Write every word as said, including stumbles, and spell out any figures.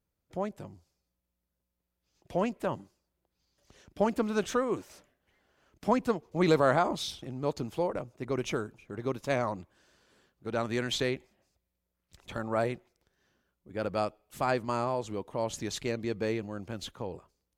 Point them. Point them. Point them to the truth. Point them. When we leave our house in Milton, Florida, to go to church or to go to town, go down to the interstate, turn right. We got about five miles. We'll cross the Escambia Bay, and we're in Pensacola.